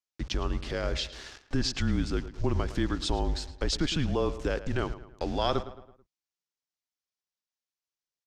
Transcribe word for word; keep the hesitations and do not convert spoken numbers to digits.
Johnny Cash. This, Drew, is a, one of my favorite songs. I especially love that, you know, a lot of